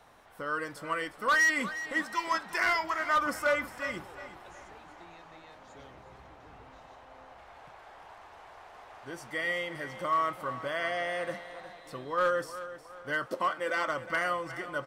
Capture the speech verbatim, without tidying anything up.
Third and twenty-three. He's going down with another safety. This game has gone from bad to worse. They're punting it out of bounds, getting a